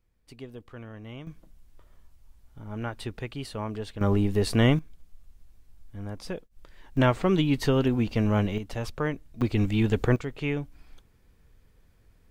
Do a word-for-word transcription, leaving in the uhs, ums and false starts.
to give the printer a name. I'm not too picky, so I'm just going to leave this name, and that's it. Now from the utility we can run a test print, we can view the printer queue,